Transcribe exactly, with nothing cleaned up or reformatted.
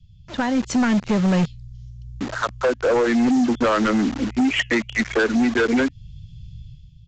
توانێت چمان پێ بڵێ؟ حقیقت ئەوەی من بزانم هیچ شتێکی فەرمی دەرنێت